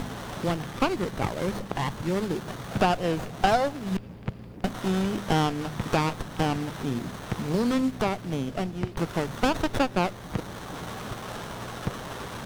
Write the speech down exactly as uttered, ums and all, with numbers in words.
one hundred dollars off your Lumen. That is L U M dot M E. Lumen dot me. And use the code SANTA checkout